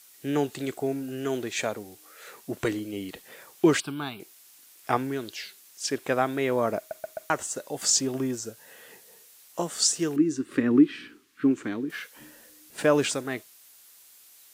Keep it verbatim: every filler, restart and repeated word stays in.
não tinha como não deixar o, o Palhinha ir. Hoje também, há momentos, cerca de há meia hora, a Barça oficializa, oficializa Félix, João Félix. Félix também